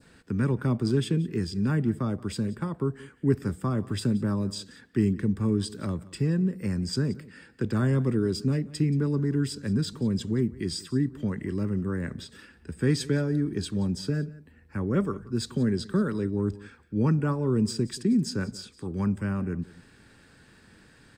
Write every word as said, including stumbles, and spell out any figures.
The metal composition is ninety-five percent copper, with the five percent balance being composed of tin and zinc. The diameter is nineteen millimeters, and this coin's weight is three point one one grams. The face value is one cent. However, this coin is currently worth one dollar and sixteen cents for one pound. And